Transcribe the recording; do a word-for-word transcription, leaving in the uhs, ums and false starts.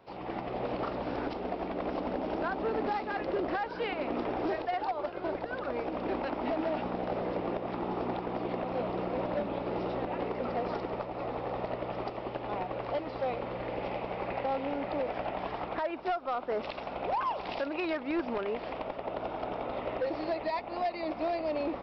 That's where the guy got a concussion. What the hell are you doing? Alright, end straight. That was really cool. How do you feel about this? Woo! Let me get your views, Monique. This is exactly what he was doing when he